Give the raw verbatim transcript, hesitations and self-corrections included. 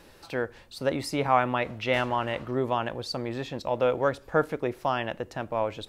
so that you see how I might jam on it, groove on it with some musicians, although it works perfectly fine at the tempo I was just